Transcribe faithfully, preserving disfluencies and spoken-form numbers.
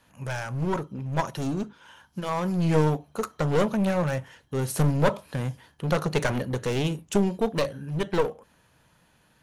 và mua được mọi thứ nó nhiều các tầng lớp khác nhau này, rồi sầm uất này, chúng ta có thể cảm nhận được cái Trung Quốc đệ nhất lộ